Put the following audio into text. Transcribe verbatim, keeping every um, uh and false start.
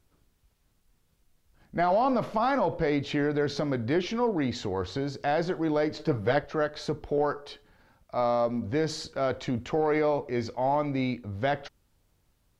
Now on the final page here, there's some additional resources as it relates to Vectrex support. Um, this uh, tutorial is on the Vectrex